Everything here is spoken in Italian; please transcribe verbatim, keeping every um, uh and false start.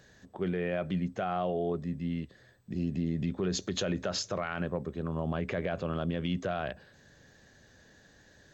quelle abilità o di, di, di, di, di quelle specialità strane proprio che non ho mai cagato nella mia vita.